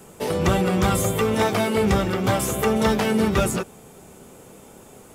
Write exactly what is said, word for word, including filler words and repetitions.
मन मस्त मगन मन मस्त मगन बस